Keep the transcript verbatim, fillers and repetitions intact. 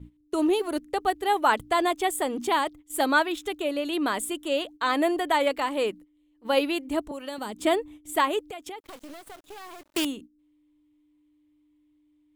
तुम्ही वृत्तपत्र वाटतानाच्या संचात समाविष्ट केलेली मासिके आनंददायक आहेत. वैविध्यपूर्ण वाचन साहित्याच्या खजिन्यासारखी आहेत ती.